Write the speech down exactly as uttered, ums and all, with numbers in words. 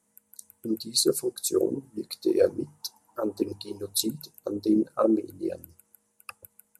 In dieser Funktion wirkte er mit an dem Genozid an den Armeniern.